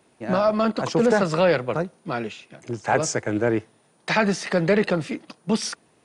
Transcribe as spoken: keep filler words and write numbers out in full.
يعني ما, ما انت كنت لسه صغير برضه. طيب. معلش يعني الاتحاد السكندري الاتحاد السكندري كان فيه، بص